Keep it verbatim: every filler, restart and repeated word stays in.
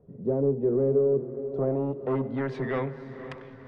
Janet Guerrero, twenty-eight years ago,